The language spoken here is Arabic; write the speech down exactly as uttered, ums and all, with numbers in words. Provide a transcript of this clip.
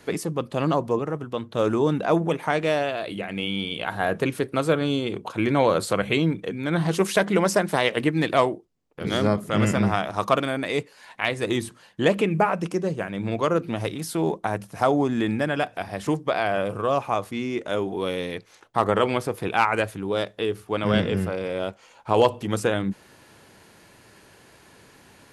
بقيس البنطلون او بجرب البنطلون، اول حاجه يعني هتلفت نظري، وخلينا صريحين، ان انا هشوف شكله مثلا فهيعجبني الاول. تمام، بالظبط. فمثلا م- ه- هقرر ان انا ايه عايز اقيسه. لكن بعد كده يعني مجرد ما هقيسه هتتحول ان انا لا هشوف بقى الراحه فيه، او آه، هجربه مثلا في القعده، في الواقف وانا م- واقف، م- آه، هوطي مثلا